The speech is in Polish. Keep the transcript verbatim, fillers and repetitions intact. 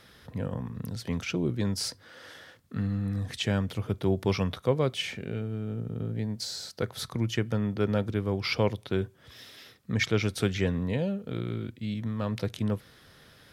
zwiększyły, więc chciałem trochę to uporządkować, więc tak w skrócie będę nagrywał shorty, myślę, że codziennie i mam taki nowy